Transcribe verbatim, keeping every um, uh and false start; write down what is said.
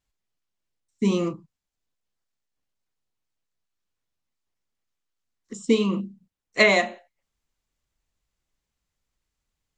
Sim, sim. É.